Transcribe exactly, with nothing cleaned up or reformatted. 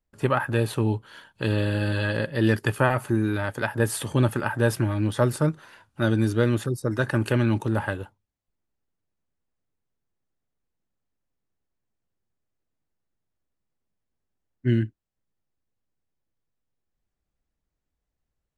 ترتيب احداثه، آه، الارتفاع في ال- في الاحداث، السخونه في الاحداث مع المسلسل. انا بالنسبه لي المسلسل ده كان كامل من كل حاجه. امم.